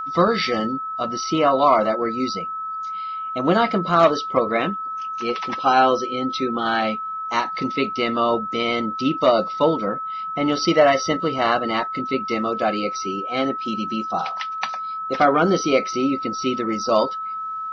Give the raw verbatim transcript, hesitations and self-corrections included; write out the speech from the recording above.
version of the C L R that we're using. And when I compile this program, it compiles into my app config demo bin debug folder, and you'll see that I simply have an app config demo dot E X E and a P D B file. If I run this E X E, you can see the result.